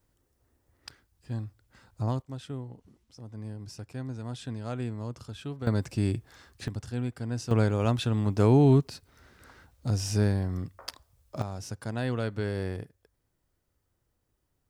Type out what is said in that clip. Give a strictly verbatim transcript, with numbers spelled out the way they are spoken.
כן. אמרת משהו, זאת אומרת, אני מסכם איזה משהו שנראה לי מאוד חשוב באמת, כי כשמתחילים להיכנס אולי לעולם של מודעות, אז uh, הסכנה היא אולי ב...